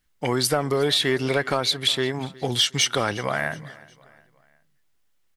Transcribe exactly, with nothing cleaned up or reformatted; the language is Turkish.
O yüzden böyle şehirlere karşı bir şeyim oluşmuş galiba yani.